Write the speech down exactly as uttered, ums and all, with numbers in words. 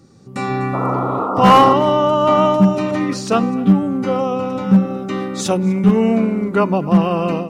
Ay, sandunga, sandunga, mamá.